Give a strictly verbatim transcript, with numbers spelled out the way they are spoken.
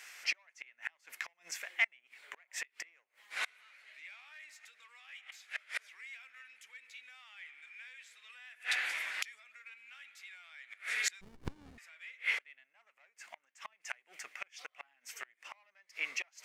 Majority in the House of Commons for any Brexit deal. The ayes to the right, three hundred twenty-nine. The noes to the left, two hundred ninety-nine. So the ayes have it. But in another vote on the timetable to push the plans through Parliament in just